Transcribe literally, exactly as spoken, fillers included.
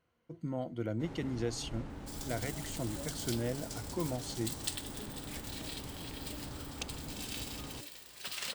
Le développement de la mécanisation, la réduction du personnel a commencé.